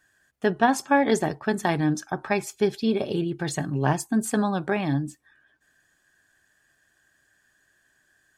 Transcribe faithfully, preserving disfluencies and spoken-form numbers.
The best part is that Quince items are priced fifty to eighty percent less than similar brands,